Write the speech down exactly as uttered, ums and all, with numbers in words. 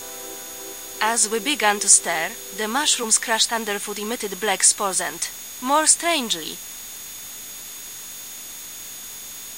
As we began to stare, the mushrooms crushed underfoot emitted black spores and, more strangely,